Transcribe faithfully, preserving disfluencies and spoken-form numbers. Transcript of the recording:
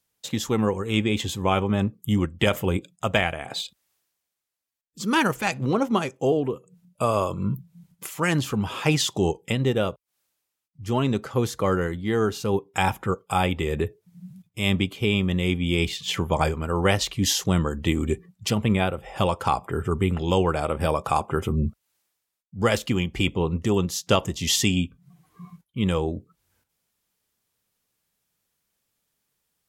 rescue swimmer or aviation survivalman, you were definitely a badass. As a matter of fact, one of my old um, friends from high school ended up joining the Coast Guard a year or so after I did and became an aviation survivalman, a rescue swimmer dude, jumping out of helicopters or being lowered out of helicopters and rescuing people and doing stuff that you see, you know,